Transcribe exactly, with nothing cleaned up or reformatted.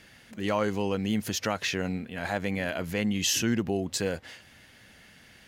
the oval and the infrastructure and, you know, having a, a venue suitable to